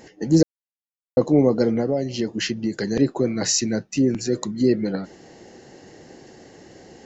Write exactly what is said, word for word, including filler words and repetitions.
Yagize ati “Nkimara kumuhamagara nabanje gushidikanya ariko sinatinze kubyemera.